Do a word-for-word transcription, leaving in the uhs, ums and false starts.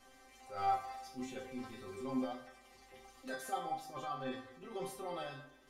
Tak, spójrzcie, jak pięknie to wygląda. Jak samo obsmażamy drugą stronę,